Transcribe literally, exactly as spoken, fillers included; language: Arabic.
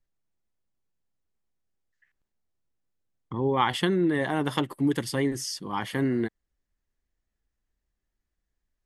هو عشان انا دخلت كمبيوتر ساينس، وعشان